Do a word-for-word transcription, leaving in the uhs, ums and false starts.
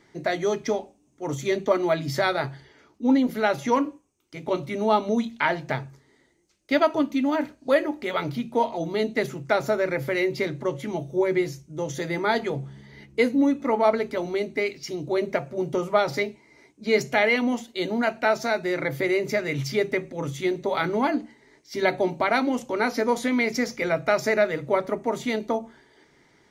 treinta y ocho por ciento anualizada, una inflación que continúa muy alta. ¿Qué va a continuar? Bueno, que Banxico aumente su tasa de referencia el próximo jueves doce de mayo. Es muy probable que aumente cincuenta puntos base y estaremos en una tasa de referencia del siete por ciento anual. Si la comparamos con hace doce meses, que la tasa era del cuatro por ciento,